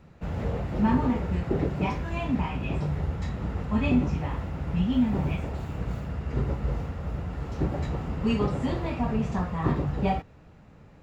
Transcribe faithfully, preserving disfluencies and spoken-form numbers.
まもなく薬園街です。お出口は右側です。We will soon make a restop at